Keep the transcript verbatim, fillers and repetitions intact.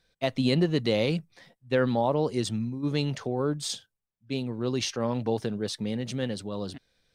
at the end of the day, their model is moving towards being really strong, both in risk management as well as